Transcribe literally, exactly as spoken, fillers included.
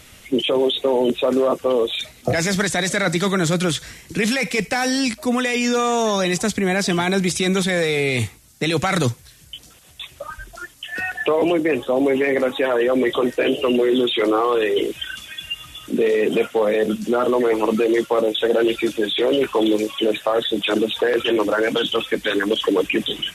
Mucho gusto, un saludo a todos. Gracias por estar este ratico con nosotros. Rifle, ¿qué tal, cómo le ha ido en estas primeras semanas vistiéndose de, de leopardo? Todo muy bien, todo muy bien, gracias a Dios, muy contento, muy ilusionado de, de, de poder dar lo mejor de mí para esta gran institución y como le estaba escuchando a ustedes en los grandes retos que tenemos como equipo.